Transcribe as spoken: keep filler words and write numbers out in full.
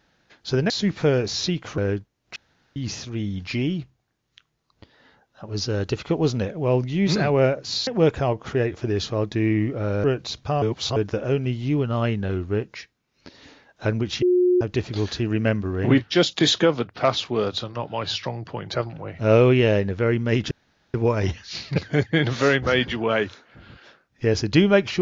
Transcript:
So the next super secret, G three G. That was uh, difficult, wasn't it? Well, use mm. our network I'll create for this. I'll do uh, password that only you and I know, Rich, and which you have difficulty remembering. We've just discovered passwords are not my strong point, haven't we? Oh, yeah, in a very major way. In a very major way. Yeah, so do make sure